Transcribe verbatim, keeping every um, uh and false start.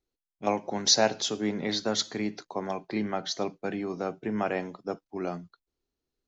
El concert sovint és descrit com el clímax del període primerenc de Poulenc.